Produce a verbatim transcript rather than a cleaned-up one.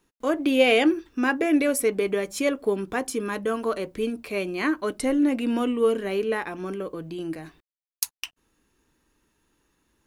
O D M, ma bende osebedo achiel kuom pati madongo e piny Kenya, otelne gi moluor Raila Amolo Odinga.